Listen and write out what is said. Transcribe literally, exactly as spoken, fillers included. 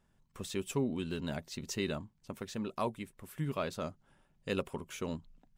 på C O to udledende aktiviteter, som for eksempel afgift på flyrejser eller produktion.